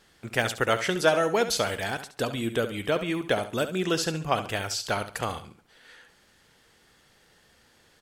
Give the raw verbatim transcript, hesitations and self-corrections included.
Cast Productions at our website at w w w dot let me listen podcasts dot com.